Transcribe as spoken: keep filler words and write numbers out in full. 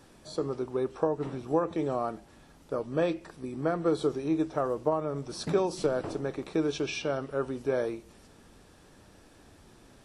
some of the great programs he's working on, they'll make the members of the Igad HaRabbanim the skill set to make a Kiddush Hashem every day.